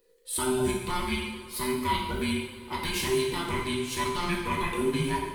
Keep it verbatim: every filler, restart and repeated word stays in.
ਸੰਗੀਤਾਂ ਦੀ ਸੰਕਲਪ ਦੀ ਅਤੇ ਸ਼ਹੀਦਾਂ ਪ੍ਰਤੀ ਸ਼ਰਧਾ ਵੀ ਪ੍ਰਗਟ ਹੁੰਦੀ ਹੈ।